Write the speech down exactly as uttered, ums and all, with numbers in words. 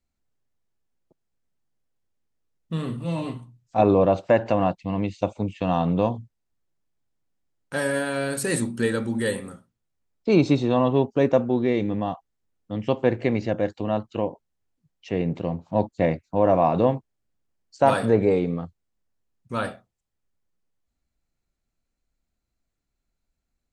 Mm, mm. Allora, aspetta un attimo, non mi sta funzionando. Eh, sei su Play Taboo Game? Sì, sì, sì, sono su Play Taboo Game, ma non so perché mi si è aperto un altro centro. Ok, ora vado. Start Vai, the game. vai.